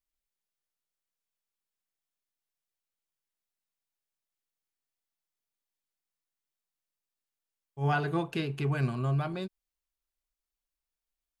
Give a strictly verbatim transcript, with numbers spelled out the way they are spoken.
O algo que, que bueno, normalmente